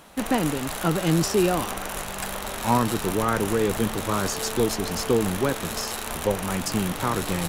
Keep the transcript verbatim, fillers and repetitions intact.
Dependent of N C R. Armed with a wide array of improvised explosives and stolen weapons, the Vault nineteen powder gang